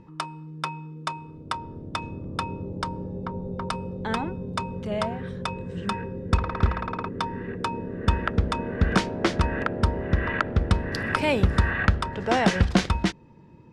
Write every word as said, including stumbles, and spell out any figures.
Interview. Okej, då börjar vi.